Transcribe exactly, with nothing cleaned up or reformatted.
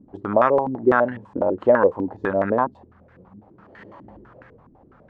There's the model again, uh, the camera focusing on that.